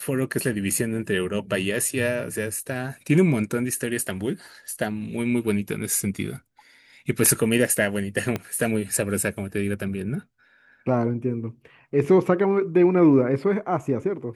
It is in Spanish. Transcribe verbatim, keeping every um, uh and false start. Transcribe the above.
foro que es la división entre Europa y Asia. O sea, está, tiene un montón de historia Estambul. Está muy, muy bonito en ese sentido. Y pues su comida está bonita, está muy sabrosa, como te digo también, ¿no? Claro, entiendo. Eso saca de una duda. Eso es Asia, ¿cierto?